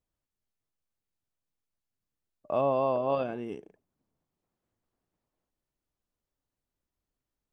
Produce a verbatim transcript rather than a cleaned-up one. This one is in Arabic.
اه اه اه يعني